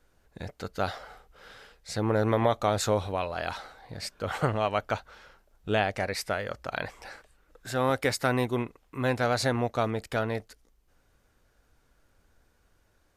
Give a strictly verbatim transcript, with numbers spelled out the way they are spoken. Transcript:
Että tota, semmoinen, että mä makaan sohvalla ja, ja sitten on vaikka lääkäristä tai jotain. Että se on oikeastaan niin kuin mentävä sen mukaan, mitkä on niitä